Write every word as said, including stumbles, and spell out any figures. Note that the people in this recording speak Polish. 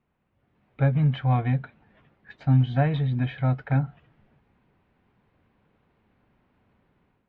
Pewien człowiek, chcąc zajrzeć do środka,